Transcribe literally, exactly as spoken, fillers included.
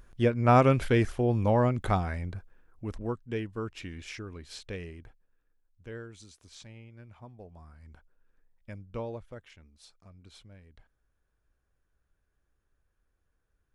yet not unfaithful nor unkind, with workday virtues surely stayed. Theirs is the sane and humble mind, and dull affections undismayed.